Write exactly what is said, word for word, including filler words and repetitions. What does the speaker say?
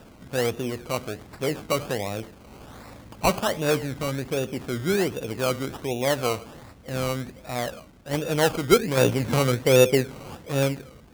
therapy with couples. They specialize. I've taught marriage and family therapy for years at a graduate school level, and uh, and, and also good marriage and family therapy. And